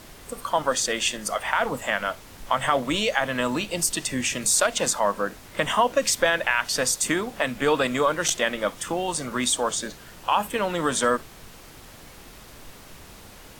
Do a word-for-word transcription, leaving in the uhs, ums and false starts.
of conversations I've had with Hannah on how we at an elite institution such as Harvard can help expand access to and build a new understanding of tools and resources often only reserved